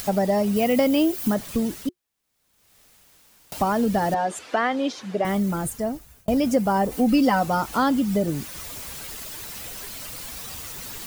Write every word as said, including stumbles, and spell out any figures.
ಅವರ ಎರಡನೇ ಮತ್ತು ಪಾಲುದಾರ Spanish grand master Elizbar Ubilava ಆಗಿದ್ದರು.